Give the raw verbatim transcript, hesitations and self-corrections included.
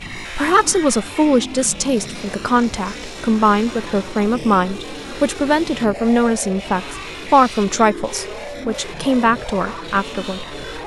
Perhaps it was a foolish distaste for the contact, combined with her frame of mind, which prevented her from noticing facts far from trifles, which came back to her afterward.